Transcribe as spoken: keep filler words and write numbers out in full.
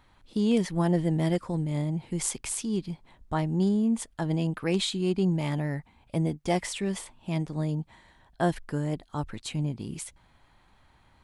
He is one of the medical men who succeed by means of an ingratiating manner in the dexterous handling of good opportunities.